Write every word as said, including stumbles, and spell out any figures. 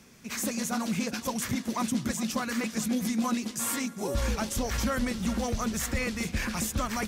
Say is I don't hear those people, I'm too busy trying to make this movie money sequel. I talk German, you won't understand it. I stunt like